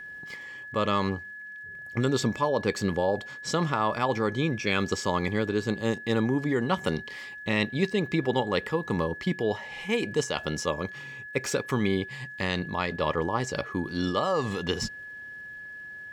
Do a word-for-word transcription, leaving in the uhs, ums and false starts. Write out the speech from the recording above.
But um, and then there's some politics involved. Somehow Al Jardine jams a song in here that isn't in, in a movie or nothing. And you think people don't like Kokomo. People hate this effing song, except for me and my daughter Liza, who love this